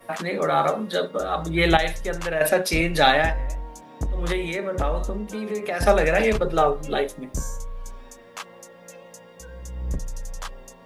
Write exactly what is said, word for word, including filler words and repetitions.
नहीं उड़ा रहा हूँ। जब अब ये लाइफ के अंदर ऐसा चेंज आया है तो मुझे ये बताओ तुम कि कैसा लग रहा है ये बदलाव लाइफ में।